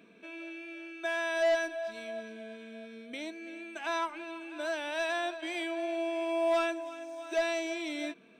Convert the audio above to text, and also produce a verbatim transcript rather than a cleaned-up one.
من أعناب والزيت